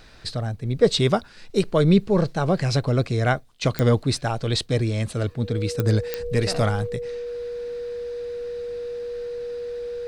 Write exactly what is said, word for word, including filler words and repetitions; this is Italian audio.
Il ristorante mi piaceva e poi mi portavo a casa quello che era ciò che avevo acquistato, l'esperienza dal punto di vista del, del ristorante.